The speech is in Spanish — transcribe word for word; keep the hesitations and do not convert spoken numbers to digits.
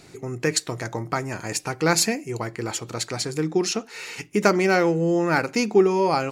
un texto que acompaña a esta clase, igual que las otras clases del curso, y también algún artículo,